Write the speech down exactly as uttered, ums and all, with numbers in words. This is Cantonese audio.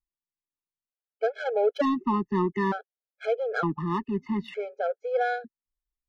梗係冇揸貨就㗎，睇件牛扒嘅尺寸就知啦。